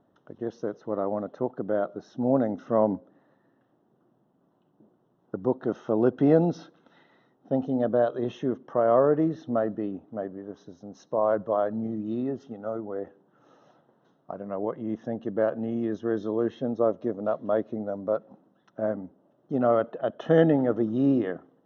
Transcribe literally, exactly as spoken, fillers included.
I guess that's what I want to talk about this morning from the book of Philippians, thinking about the issue of priorities. Maybe, maybe this is inspired by New Year's, you know, where I don't know what you think about New Year's resolutions. I've given up making them, but, um, you know, a, a turning of a year